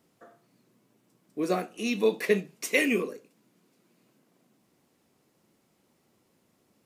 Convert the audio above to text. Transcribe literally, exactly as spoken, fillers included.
was on evil continually.